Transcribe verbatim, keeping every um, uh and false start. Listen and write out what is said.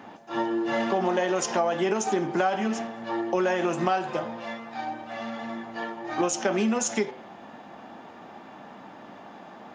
como la de los caballeros templarios o la de los Malta. Los caminos que